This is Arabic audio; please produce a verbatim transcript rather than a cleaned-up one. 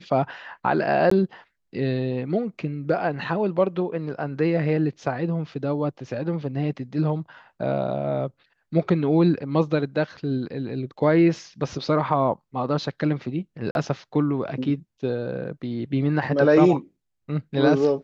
فعلى الأقل آه، ممكن بقى نحاول برضو ان الأندية هي اللي تساعدهم في دوت، تساعدهم في ان هي تدي لهم آه، ممكن نقول مصدر الدخل ال- ال- الكويس. بس بصراحة ما اقدرش اتكلم في دي للأسف، كله اكيد آه، بي- بيميلنا حتة الطمع. ملايين. مم، للأسف. بالظبط.